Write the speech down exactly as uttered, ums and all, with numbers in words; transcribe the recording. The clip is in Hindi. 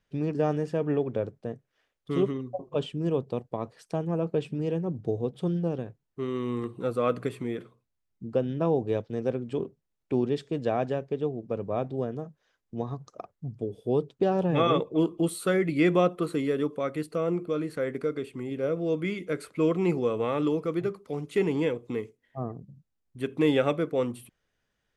कश्मीर जाने से अब लोग डरते हैं। तो हम्म, जो हम्म, कश्मीर होता है और पाकिस्तान वाला कश्मीर है ना, बहुत सुंदर है। हम्म। आजाद कश्मीर। गंदा हो गया अपने इधर, जो टूरिस्ट के जा जाके जो बर्बाद हुआ है ना, वहाँ का बहुत प्यारा है हाँ, भाई। उ, उस साइड ये बात तो सही है, जो पाकिस्तान वाली साइड का कश्मीर है वो अभी एक्सप्लोर नहीं हुआ, वहाँ लोग अभी तक पहुंचे नहीं हैं उतने हाँ, जितने यहाँ पे पहुंच